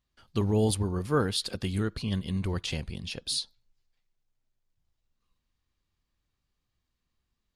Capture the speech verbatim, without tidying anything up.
The roles were reversed at the European Indoor Championships.